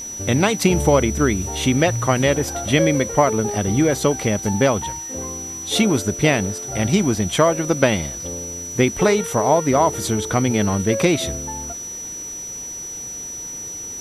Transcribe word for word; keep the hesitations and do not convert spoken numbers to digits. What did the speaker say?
In nineteen forty-three, she met cornetist Jimmy McPartland at a U S O camp in Belgium. She was the pianist, and he was in charge of the band. They played for all the officers coming in on vacation.